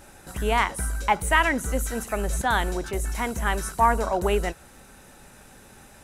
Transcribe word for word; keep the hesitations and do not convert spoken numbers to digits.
P S At Saturn's distance from the Sun, which is ten times farther away than